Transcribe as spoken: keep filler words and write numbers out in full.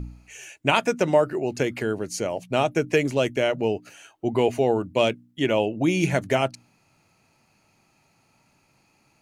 Not that the market will take care of itself, not that things like that will will go forward, but, you know, we have got to